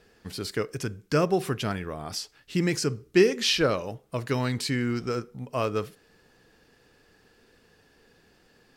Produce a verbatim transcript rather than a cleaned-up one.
Francisco. It's a double for Johnny Ross. He makes a big show of going to the uh, the